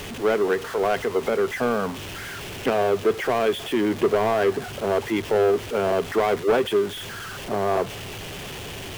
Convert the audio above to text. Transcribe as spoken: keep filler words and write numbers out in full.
rhetoric, for lack of a better term, uh, that tries to divide uh, people, uh, drive wedges uh,